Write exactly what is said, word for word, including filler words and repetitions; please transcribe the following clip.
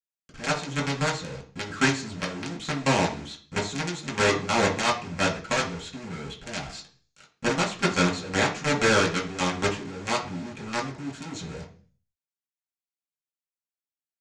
Passenger the vessel increases by leaps and bounds as soon as the rate now adopted by the cargo schooner is passed. It thus presents a natural barrier beyond which it will not be economically feasible.